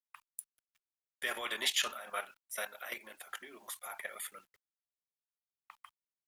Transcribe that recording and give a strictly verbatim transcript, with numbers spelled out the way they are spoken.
Wer wollte nicht schon einmal seinen eigenen Vergnügungspark eröffnen?